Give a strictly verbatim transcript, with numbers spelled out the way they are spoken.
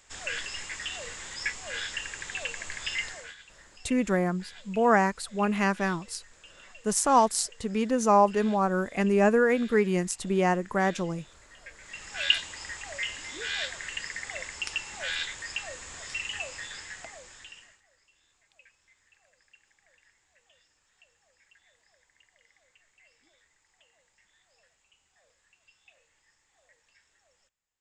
two drams, borax one half ounce. The salts to be dissolved in water and the other ingredients to be added gradually.